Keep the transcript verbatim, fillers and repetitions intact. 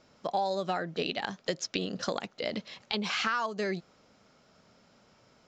all of our data that's being collected and how they're